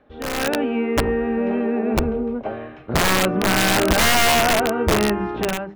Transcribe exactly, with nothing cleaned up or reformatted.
show you, 'cause my love is just